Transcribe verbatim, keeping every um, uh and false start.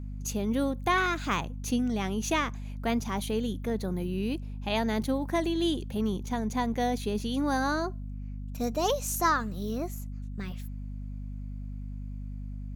潜入大海清凉一下，观察水里各种的鱼，还要拿出乌克丽丽陪你唱唱歌学习英文哦。Today's song is My